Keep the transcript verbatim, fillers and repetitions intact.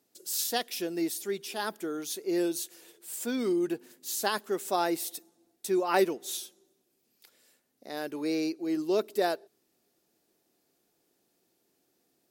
section, these three chapters, is food sacrificed to idols. And we we looked at